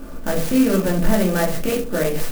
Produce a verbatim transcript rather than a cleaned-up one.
I see you have been petting my scapegrace.